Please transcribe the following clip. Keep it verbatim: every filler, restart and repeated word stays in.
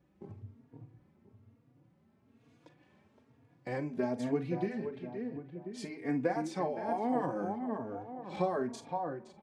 And that's and what he that's did. What he did. See, and that's See, how and that's our, our hearts, hearts